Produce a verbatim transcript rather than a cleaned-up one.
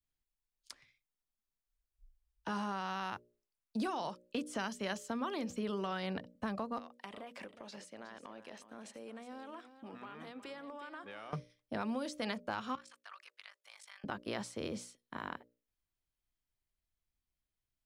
Uh, joo, itse asiassa mä olin silloin tämän koko rekryprosessin ajan oikeastaan Seinäjoella mun vanhempien luona. Joo. Ja mä muistin, että tämä haastattelukin pidettiin sen takia siis... Uh,